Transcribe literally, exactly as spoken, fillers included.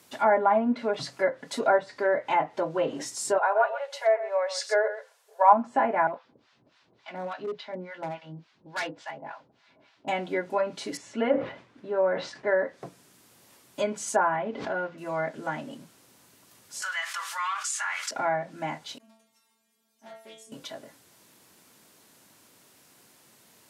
our lining to our skirt to our skirt at the waist. So I want you to turn your skirt wrong side out, and I want you to turn your lining right side out. And you're going to slip your skirt inside of your lining so that the wrong sides are matching, are facing each other.